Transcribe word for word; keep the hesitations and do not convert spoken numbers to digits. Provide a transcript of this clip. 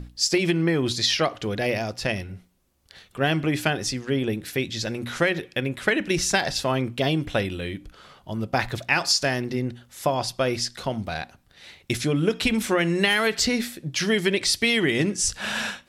Stephen Mills, Destructoid, eight out of ten. Grand Blue Fantasy Relink features an, incred- an incredibly satisfying gameplay loop on the back of outstanding, fast-paced combat. If you're looking for a narrative-driven experience,